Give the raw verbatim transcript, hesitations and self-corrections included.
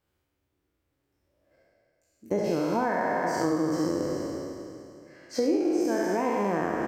that your heart is open to. So you can start right now